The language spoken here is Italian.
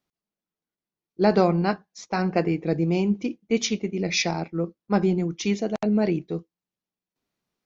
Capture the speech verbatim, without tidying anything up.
La donna, stanca dei tradimenti, decide di lasciarlo, ma viene uccisa dal marito.